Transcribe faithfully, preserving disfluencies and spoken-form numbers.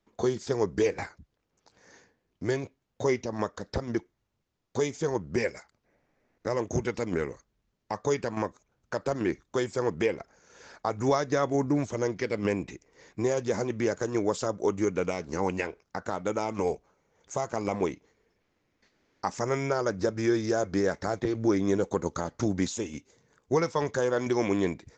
koy feŋo bee la meŋ koyita makka tambi koy feŋo bee la yalan kuuta tambi lo a koyita makka tambi koy feŋo bee la a duwa jaabo dum fanan keta menti ne a je hani biya kanyi whatsapp audio dada nyawo nyang aka dada no fa ka lamoy a fanan na la jabiyo ya be ya tate boy nyene koto ka tubi sei wala fan kayrandi ngo munyenti